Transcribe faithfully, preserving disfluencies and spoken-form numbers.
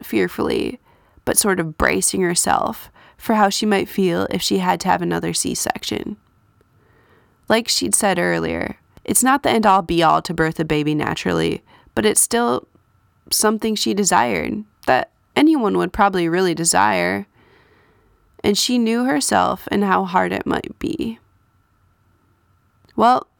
fearfully, but sort of bracing herself for how she might feel if she had to have another C-section. Like she'd said earlier, it's not the end-all be-all to birth a baby naturally, but it's still something she desired, that anyone would probably really desire. And she knew herself and how hard it might be. Well,